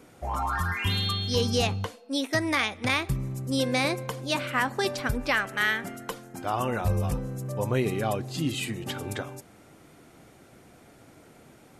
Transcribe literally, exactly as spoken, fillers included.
爷爷，你和奶奶，你们也还会成长吗？当然了，我们也要继续成长。